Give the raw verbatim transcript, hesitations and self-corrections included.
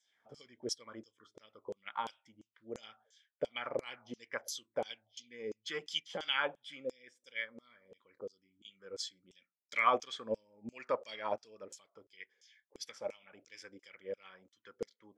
di questo marito frustrato con atti di pura tamarraggine, cazzuttaggine, Jackie Chanaggine estrema e qualcosa di inverosimile. Tra l'altro sono molto appagato dal fatto che questa sarà una ripresa di carriera in tutto e per tutto,